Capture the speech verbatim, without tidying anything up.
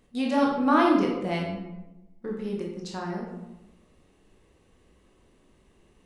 You don't mind it, then? Repeated the child.